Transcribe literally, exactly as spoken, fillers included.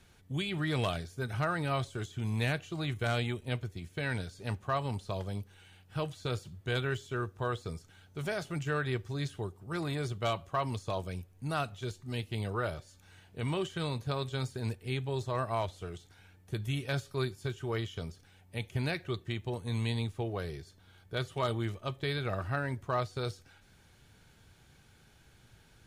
We realize that hiring officers who naturally value empathy, fairness, and problem solving helps us better serve persons. The vast majority of police work really is about problem solving, not just making arrests. Emotional intelligence enables our officers to de-escalate situations and connect with people in meaningful ways. That's why we've updated our hiring process